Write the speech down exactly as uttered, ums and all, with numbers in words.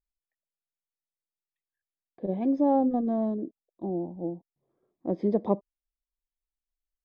그 행사하면은 어 어. 아 진짜 밥